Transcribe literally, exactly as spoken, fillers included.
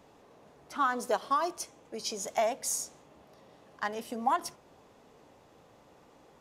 times the height, which is x, and if you multiply